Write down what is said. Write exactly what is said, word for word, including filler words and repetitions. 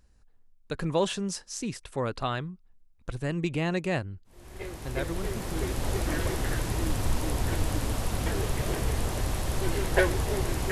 The convulsions ceased for a time, but then began again, and everyone concluded